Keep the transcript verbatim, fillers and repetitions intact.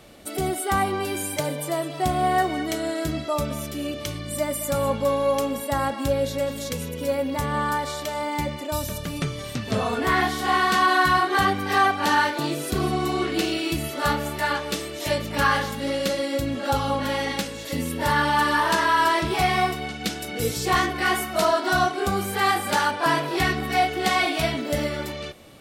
Ty zajmij sercem pełnym Polski, ze sobą zabierze wszystkie nasze troski. To nasza matka pani Sulisławska, przed każdym domem przystaje, by sianka spod obrusa zapach jak w Betlejem był.